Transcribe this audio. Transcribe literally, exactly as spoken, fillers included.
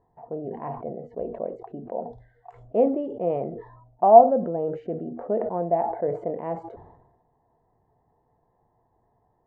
when you act in this way towards people. In the end, all the blame should be put on that person as to